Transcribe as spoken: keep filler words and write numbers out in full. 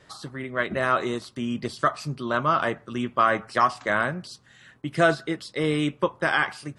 I'm reading right now is The Destruction Dilemma, I believe by Josh Gans, because it's a book that actually